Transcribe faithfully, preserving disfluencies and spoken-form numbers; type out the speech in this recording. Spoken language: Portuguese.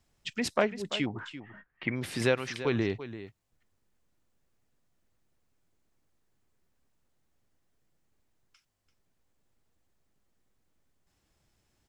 Os principais motivos que me fizeram escolher.